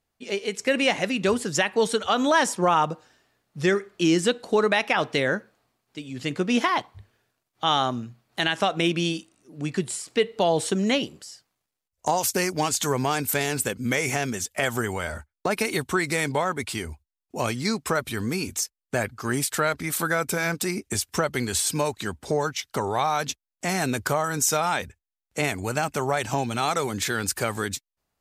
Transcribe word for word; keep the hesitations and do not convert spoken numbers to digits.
It's going to be a heavy dose of Zach Wilson unless, Rob, there is a quarterback out there that you think could be had. Um, and I thought maybe we could spitball some names. Allstate wants to remind fans that mayhem is everywhere, like at your pregame barbecue. While you prep your meats, that grease trap you forgot to empty is prepping to smoke your porch, garage, and the car inside. And without the right home and auto insurance coverage,